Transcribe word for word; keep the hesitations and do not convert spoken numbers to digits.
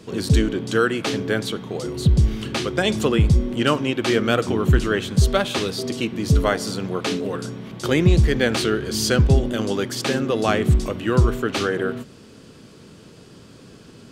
is due to dirty condenser coils. But thankfully, you don't need to be a medical refrigeration specialist to keep these devices in working order. Cleaning a condenser is simple and will extend the life of your refrigerator